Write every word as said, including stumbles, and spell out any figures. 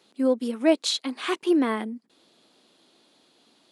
You will be a rich and happy man.